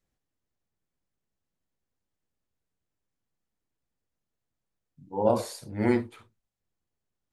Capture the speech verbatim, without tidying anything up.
Nossa, muito.